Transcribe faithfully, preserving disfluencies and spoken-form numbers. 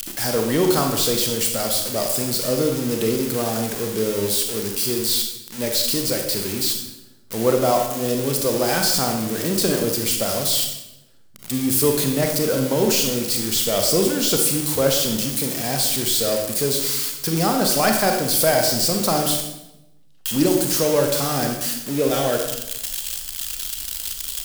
had a real conversation with your spouse about things other than the daily grind or bills or the kids' next kids' activities? Or what about when was the last time you were intimate with your spouse? Do you feel connected emotionally to your spouse? Those are just a few questions you can ask yourself because, to be honest, life happens fast, and sometimes we don't control our time. We allow our